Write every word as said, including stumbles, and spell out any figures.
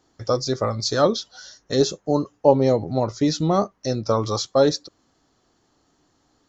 propietats diferencials és un homeomorfisme entre els espais topològics.